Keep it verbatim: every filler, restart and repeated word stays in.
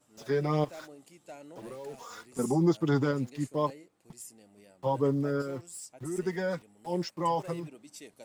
Nach der Bundespräsident Kipa haben äh, würdige Ansprachen